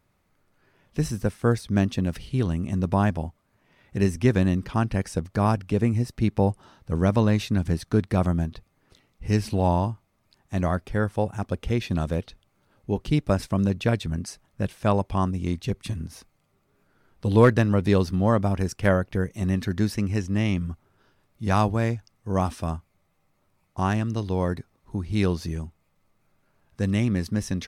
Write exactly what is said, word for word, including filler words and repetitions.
This is the first mention of healing in the Bible. It is given in context of God giving His people the revelation of His good government. His law, and our careful application of it, will keep us from the judgments that fell upon the Egyptians. The Lord then reveals more about His character in introducing His name, Yahweh Rapha. I am the Lord who heals you. The name is misinterpreted